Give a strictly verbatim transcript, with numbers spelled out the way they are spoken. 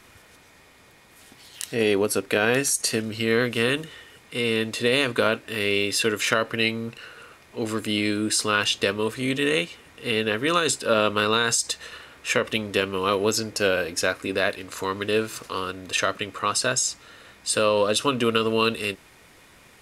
Hey, what's up guys? Tim here again, and today I've got a sort of sharpening overview slash demo for you today. And I realized uh, my last sharpening demo I wasn't uh, exactly that informative on the sharpening process, so I just want to do another one. And